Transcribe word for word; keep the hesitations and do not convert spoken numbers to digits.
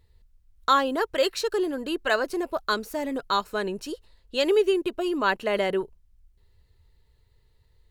ఆయన ప్రేక్షకుల నుండి ప్రవచనపు అంశాలను ఆహ్వానించి ఎనిమిదింటిపై మాట్లాడారు.